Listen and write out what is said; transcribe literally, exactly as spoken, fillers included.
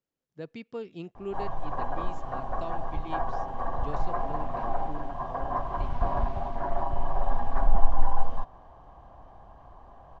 The people included in the list are Tom Phillips, Joseph Ng, and Koh Hong Teng.